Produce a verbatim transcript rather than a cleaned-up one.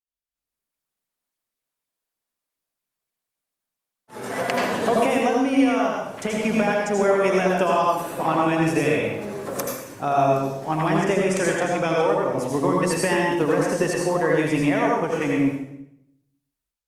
Okay, let me uh, take you back to where we left off on Wednesday. Uh, on Wednesday, we started talking about orbitals. We're going to spend the rest of this quarter using arrow pushing